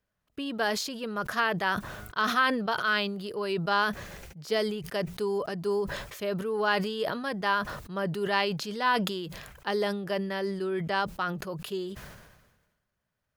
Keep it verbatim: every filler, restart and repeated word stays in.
ꯄꯤꯕ ꯑꯁꯤꯒꯤ ꯃꯈꯥꯗ ꯑꯍꯥꯟꯕ ꯑꯥꯏꯟꯒꯤ ꯑꯣꯏꯕ ꯖꯜꯂꯤꯀꯠꯇꯨ ꯑꯗꯨ ꯐꯦꯕ꯭ꯔꯨꯋꯥꯔꯤ ꯑꯃꯗ ꯃꯗꯨꯔꯥꯏ ꯖꯤꯂꯥꯒꯤ ꯑꯂꯪꯒꯅꯜꯂꯨꯔꯗ ꯄꯥꯡꯊꯣꯛꯈꯤ꯫